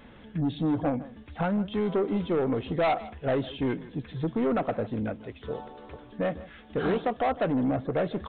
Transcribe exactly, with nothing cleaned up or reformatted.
西日本さんじゅうど以上の日が来週続くような形になってきそうですね。で、大阪あたり見ますと来週